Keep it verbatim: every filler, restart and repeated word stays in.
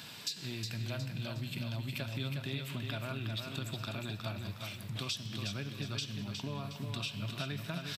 eh, tendrán la ubic- en la ubicación de Fuencarral, el distrito de Fuencarral del Pardo, dos en Villaverde, dos en Moncloa, dos en Hortaleza